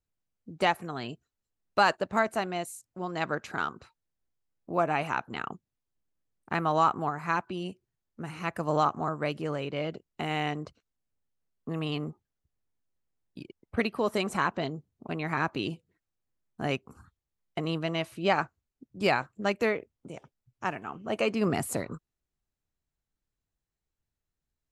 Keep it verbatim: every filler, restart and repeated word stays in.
Definitely. But the parts I miss will never trump what I have now. I'm a lot more happy. I'm a heck of a lot more regulated. And I mean, pretty cool things happen when you're happy. Like, and even if, yeah, yeah, like they're, yeah, I don't know. Like I do miss certain